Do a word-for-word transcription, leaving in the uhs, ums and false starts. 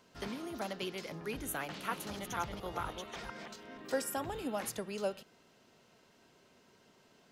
the newly renovated and redesigned Catalina Tropical Lodge. For someone who wants to relocate